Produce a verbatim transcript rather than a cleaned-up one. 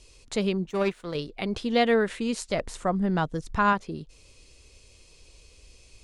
to him joyfully, and he led her a few steps from her mother's party.